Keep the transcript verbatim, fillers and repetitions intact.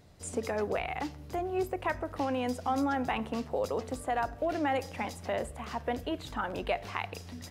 To go where, then use the Capricornian's online banking portal to set up automatic transfers to happen each time you get paid.